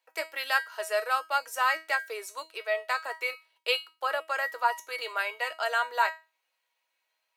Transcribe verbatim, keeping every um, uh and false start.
एप्रिलाक हजर रावपाक जाय त्या फेसबूक इव्हॅन्टाखातीर एक परपरत वाजपी रिमांयडर अलार्म लाय